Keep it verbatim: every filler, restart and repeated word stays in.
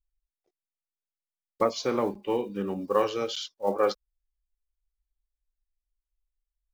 Va ser l'autor de nombroses obres de teatre.